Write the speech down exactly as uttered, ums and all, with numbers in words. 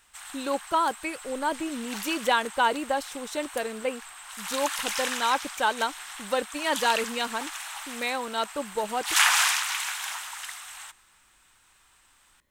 ਲੋਕਾਂ ਅਤੇ ਉਨ੍ਹਾਂ ਦੀ ਨਿੱਜੀ ਜਾਣਕਾਰੀ ਦਾ ਸ਼ੋਸ਼ਣ ਕਰਨ ਲਈ ਜੋ ਖ਼ਤਰਨਾਕ ਚਾਲਾਂ ਵਰਤੀਆਂ ਜਾ ਰਹੀਆਂ ਹਨ, ਮੈਂ ਉਨ੍ਹਾਂ ਤੋਂ ਬਹੁਤ